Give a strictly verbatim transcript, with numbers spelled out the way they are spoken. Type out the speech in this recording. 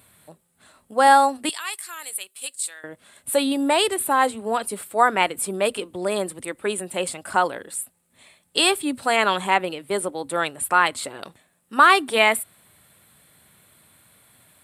Well, the icon is a picture, so you may decide you want to format it to make it blend with your presentation colors, if you plan on having it visible during the slideshow. My guess